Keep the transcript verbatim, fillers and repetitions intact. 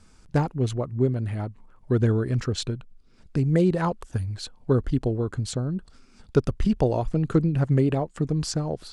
That was what women had where they were interested. They made out things where people were concerned that the people often couldn't have made out for themselves.